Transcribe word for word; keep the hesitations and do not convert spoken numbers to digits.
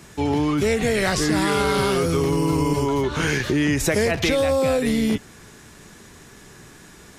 Ele achado. Isso, cadê a carinha?